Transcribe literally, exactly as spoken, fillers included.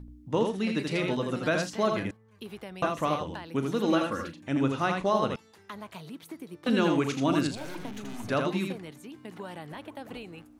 Both lead the table of the best plugins without problem, with little effort, and with high quality. To know which one is W